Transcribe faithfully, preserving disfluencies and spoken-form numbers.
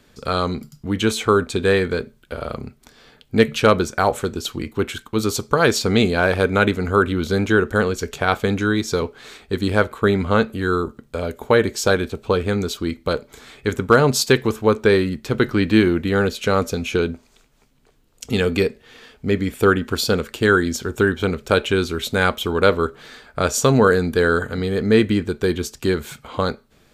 Um, we just heard today that um, Nick Chubb is out for this week, which was a surprise to me. I had not even heard he was injured. Apparently it's a calf injury. So if you have Kareem Hunt, you're uh, quite excited to play him this week. But if the Browns stick with what they typically do, D'Ernest Johnson should, you know, get maybe thirty percent of carries or thirty percent of touches or snaps or whatever, uh, somewhere in there. I mean, it may be that they just give Hunt